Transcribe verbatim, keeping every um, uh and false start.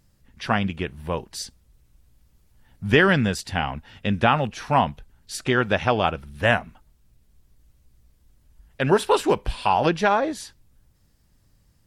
trying to get votes. They're in this town, and Donald Trump scared the hell out of them. And we're supposed to apologize?